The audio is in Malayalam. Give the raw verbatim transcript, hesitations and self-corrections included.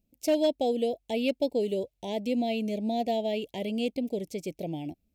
ചൊവ്വ പൗലോ അയ്യപ്പ കൊയ്ലോ ആദ്യമായി നിർമ്മാതാവായി അരങ്ങേറ്റം കുറിച്ച ചിത്രമാണ്.